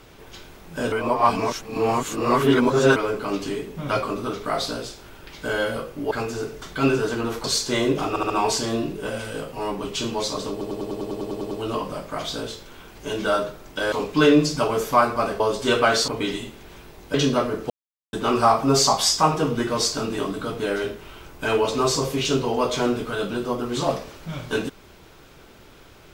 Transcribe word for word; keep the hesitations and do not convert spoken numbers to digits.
Uh, more, more, more, more freedom of the country, that conduct the process. Uh, what candidates are going to sustain and announcing uh, Honorable Chimbos as the winner of that process, and that uh, complaints that were filed by the was thereby submitted. Urging that report did not have no substantive legal standing on legal bearing and was not sufficient to overturn the credibility of the result. Hmm. And